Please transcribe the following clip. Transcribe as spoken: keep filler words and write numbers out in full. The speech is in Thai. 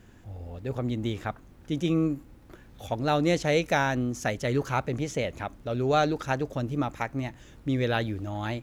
โอ้ด้วยความยินดีครับจริงๆของเราเนี่ยใช้การใส่ใจลูกค้าเป็นพิเศษครับเรารู้ว่าลูกค้าทุกคนที่มาพักเนี่ยมีเวลาอยู่น้อย